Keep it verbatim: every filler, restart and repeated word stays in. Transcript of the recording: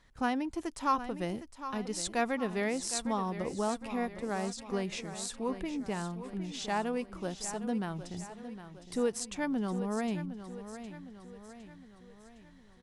Climbing to the top of it, I discovered a very small but well-characterized glacier swooping down from the shadowy cliffs of the mountain to its terminal moraine.